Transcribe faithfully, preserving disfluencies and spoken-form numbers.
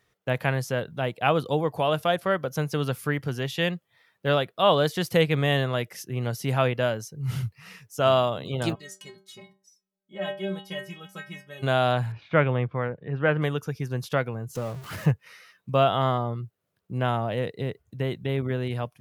that kind of said, like, I was overqualified for it, but since it was a free position, they're like, oh, let's just take him in and, like, you know, see how he does. So, you know. Give this kid a chance. Yeah, give him a chance. He looks like he's been uh, struggling for it. His resume looks like he's been struggling. So, but, um, no, it, it they, they really helped